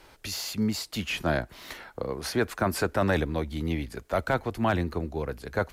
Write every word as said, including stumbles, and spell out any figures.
пессимистичная. Свет в конце тоннеля многие не видят. А как вот в маленьком городе? Как